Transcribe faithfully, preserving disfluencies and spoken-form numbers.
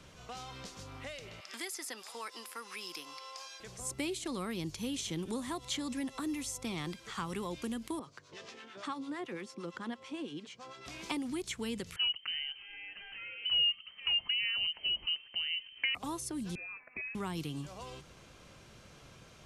This is important for reading. Spatial orientation will help children understand how to open a book, how letters look on a page, and which way the also writing.